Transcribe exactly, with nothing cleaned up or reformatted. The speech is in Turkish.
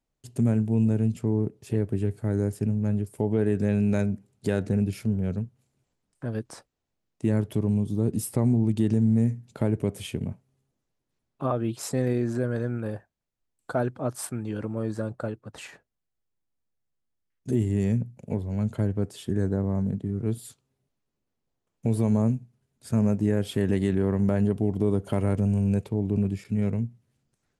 ihtimal bunların çoğu şey yapacak, hala senin bence favorilerinden geldiğini düşünmüyorum. Evet. Diğer turumuzda İstanbullu Gelin mi, Kalp Atışı mı? Abi ikisini de izlemedim de kalp atsın diyorum. O yüzden kalp atışı. İyi, o zaman Kalp Atışı ile devam ediyoruz. O zaman sana diğer şeyle geliyorum. Bence burada da kararının net olduğunu düşünüyorum.